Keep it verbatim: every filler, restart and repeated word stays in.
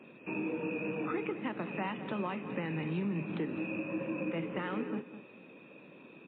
Crickets have a faster lifespan than humans do. Their sounds